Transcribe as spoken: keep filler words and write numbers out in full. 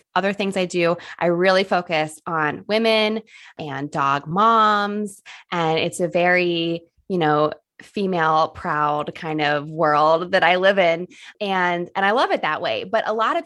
other things I do, I really focus on women and dog moms. And it's a very, you know, female proud kind of world that I live in. And, and I love it that way. But a lot of